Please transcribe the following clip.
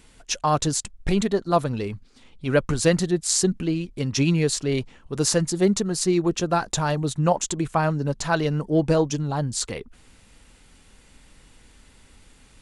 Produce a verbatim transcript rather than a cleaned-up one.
Each artist painted it lovingly. He represented it simply, ingeniously, with a sense of intimacy which at that time was not to be found in Italian or Belgian landscape.